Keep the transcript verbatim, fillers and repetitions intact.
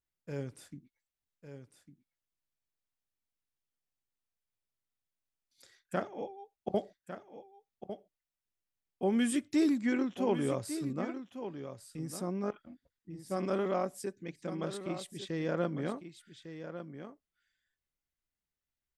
Evet, evet. Ya o o o o müzik değil gürültü O oluyor müzik değil, aslında. gürültü oluyor aslında. İnsanlar insanları İnsanlar rahatsız etmekten insanları başka hiçbir rahatsız şey etmekten yaramıyor. başka hiçbir şey yaramıyor.